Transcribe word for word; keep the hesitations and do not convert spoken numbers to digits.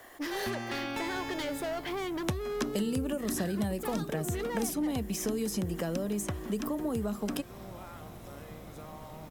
El libro Rosarina de Compras resume episodios y indicadores de cómo y bajo qué